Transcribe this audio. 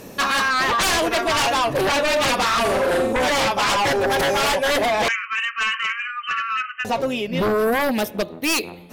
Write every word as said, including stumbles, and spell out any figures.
Udah gua enggak mau. Gua enggak mau. Gua enggak mau. Satu ini. Bu, Mas Bekti.